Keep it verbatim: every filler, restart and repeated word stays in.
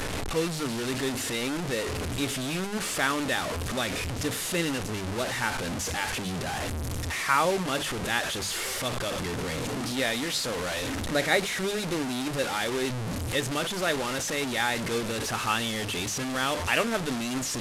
poses a really good thing that if you found out, like, definitively what happens after you die, how much would that just fuck up your brain? Yeah, you're so right. Like, I truly believe that I would, as much as I want to say, yeah, I'd go the Tahani or Jason route, I don't have the means to